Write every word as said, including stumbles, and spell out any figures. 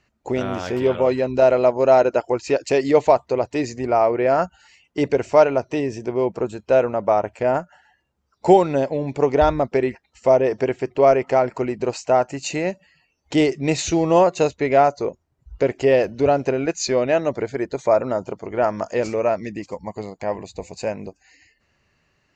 Quindi Ah, se io chiaro. voglio andare a lavorare da qualsiasi... Cioè io ho fatto la tesi di laurea e per fare la tesi dovevo progettare una barca con un programma per, il- fare- per effettuare i calcoli idrostatici che nessuno ci ha spiegato perché durante le lezioni hanno preferito fare un altro programma e allora mi dico, ma cosa cavolo sto facendo?